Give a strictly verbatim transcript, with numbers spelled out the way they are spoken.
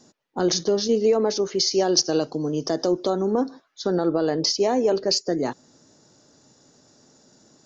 Els dos idiomes oficials de la comunitat autònoma són el valencià i el castellà.